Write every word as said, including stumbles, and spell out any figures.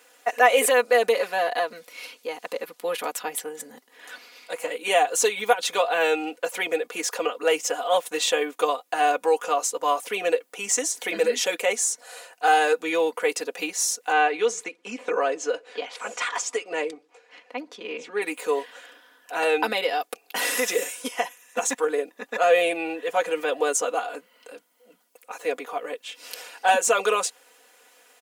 That is a, a bit of a um, yeah, a bit of a bourgeois title, isn't it? Okay, yeah. So you've actually got um, a three-minute piece coming up later. After this show, we've got a broadcast of our three-minute pieces, three-minute mm-hmm. showcase. Uh, we all created a piece. Uh, yours is the Etherizer. Yes. Fantastic name. Thank you. It's really cool. Um, I made it up. Did you? Yeah. That's brilliant. I mean, if I could invent words like that, I, I think I'd be quite rich. Uh, so I'm going to ask